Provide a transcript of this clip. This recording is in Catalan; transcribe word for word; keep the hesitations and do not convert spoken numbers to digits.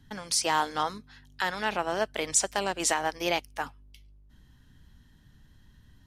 anunciar el nom en una roda de premsa televisada en directe.